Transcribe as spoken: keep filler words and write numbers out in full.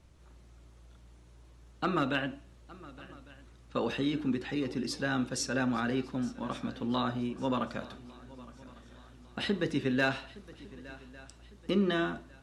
أما بعد فأحييكم بتحية الإسلام، فالسلام عليكم ورحمة الله وبركاته. أحبتي في الله، إن